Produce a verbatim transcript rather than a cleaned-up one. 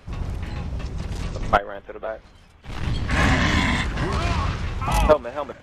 Somebody ran to the back. Helmet, helmet.